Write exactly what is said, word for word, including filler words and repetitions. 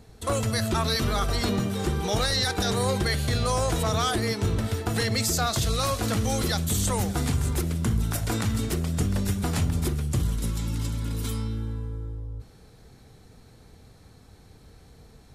בחרים רעים מורה יתרו בחילו פרעים ומקסה שלו תבו יתשו